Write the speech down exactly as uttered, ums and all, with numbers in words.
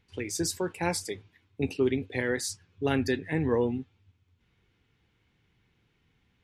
places for casting, including Paris, London, and Rome.